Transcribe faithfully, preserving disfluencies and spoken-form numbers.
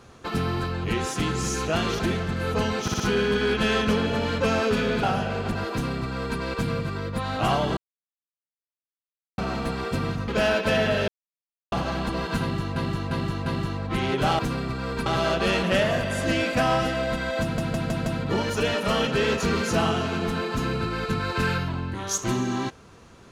Es ist ein Stück vom schönen Oberösterreich, auf der Welt, wir laden herzlich ein, unsere Freunde zu sein. Bist du